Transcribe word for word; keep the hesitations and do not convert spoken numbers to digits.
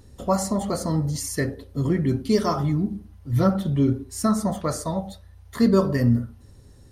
trois cent soixante-dix-sept rue de Kerariou, vingt-deux, cinq cent soixante, Trébeurden